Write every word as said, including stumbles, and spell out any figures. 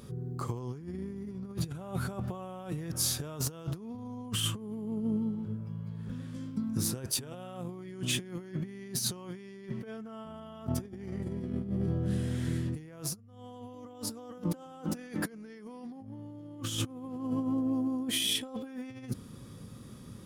Коли нудьга хапається за душу, затягуючи в бісові пенати, я знову розгортати книгу мушу, щоб від